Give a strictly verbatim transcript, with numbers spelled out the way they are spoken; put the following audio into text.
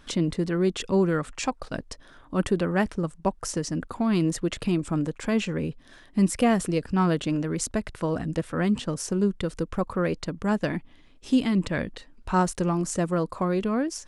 to the rich odor of chocolate, or to the rattle of boxes and coins which came from the treasury, and scarcely acknowledging the respectful and deferential salute of the procurator brother, he entered, passed along several corridors,